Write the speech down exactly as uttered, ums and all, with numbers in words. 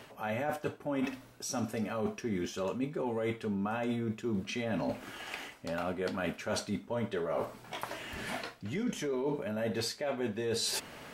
I have to point something out to you, so let me go right to my YouTube channel, and I'll get my trusty pointer out. YouTube, and I discovered this